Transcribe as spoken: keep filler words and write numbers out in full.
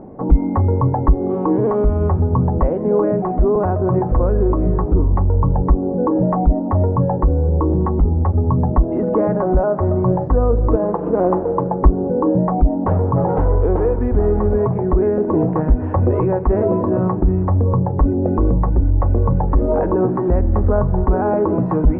Anywhere you go, I'm gonna follow you go. This kind of loving is so special. Oh, baby, baby, make you wait, make I, make I tell you something. I know you let you pass me by, this your